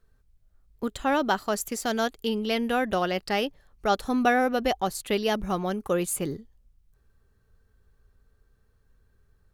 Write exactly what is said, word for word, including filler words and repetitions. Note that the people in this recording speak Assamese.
ওঠৰ বাষষ্ঠি চনত ইংলেণ্ডৰ দল এটাই প্ৰথমবাৰৰ বাবে অষ্ট্ৰেলিয়া ভ্ৰমণ কৰিছিল।